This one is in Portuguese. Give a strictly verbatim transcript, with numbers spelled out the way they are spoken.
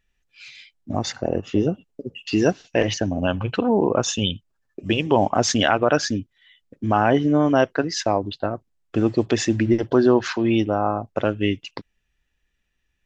Nossa, cara, eu fiz a, eu fiz a festa, mano. É muito, assim, bem bom. Assim, agora sim, mais no- na época de saldos, tá? Pelo que eu percebi, depois eu fui lá pra ver, tipo,